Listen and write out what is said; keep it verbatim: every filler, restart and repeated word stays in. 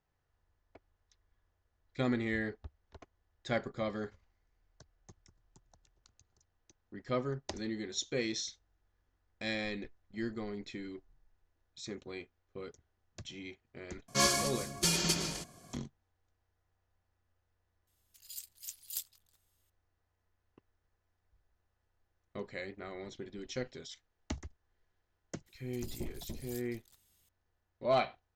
come in here, type recover, recover, and then you're going to space, and you're going to simply put G and roller. Okay, now it wants me to do a check disk. Okay, D S K. What?